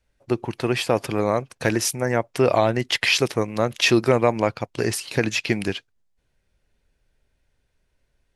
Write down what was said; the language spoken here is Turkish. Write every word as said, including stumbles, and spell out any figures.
da kurtarışla hatırlanan, kalesinden yaptığı ani çıkışla tanınan çılgın adam lakaplı eski kaleci kimdir?